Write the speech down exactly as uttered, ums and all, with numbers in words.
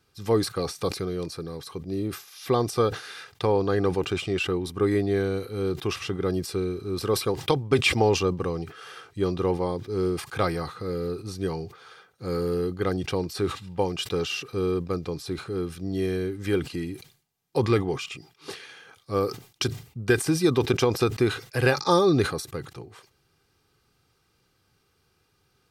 wojska stacjonujące na wschodniej flance, to najnowocześniejsze uzbrojenie tuż przy granicy z Rosją, to być może broń jądrowa w krajach z nią graniczących, bądź też będących w niewielkiej odległości. Czy decyzje dotyczące tych realnych aspektów